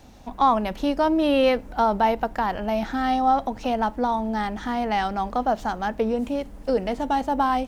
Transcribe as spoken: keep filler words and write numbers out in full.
ออกเนี่ยพี่ก็มีใบประกาศอะไรให้ว่าโอเครับรองงานให้แล้วน้องก็แบบสามารถไปยื่นที่อื่นได้สบาย